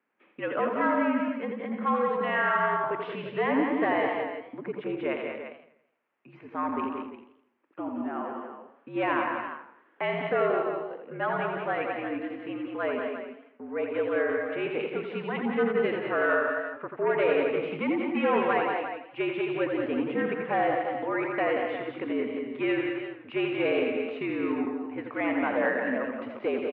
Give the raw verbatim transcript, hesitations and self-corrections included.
You know, Otani's in, in college now, but she then said, look at J J. He's a zombie. Oh, no. Yeah. And so Melanie was like, you know, he just seems like regular J J. So she went and visited her for four days, and she didn't feel like J J was in danger because Lori said she was going to give J J to his grandmother, you know, to save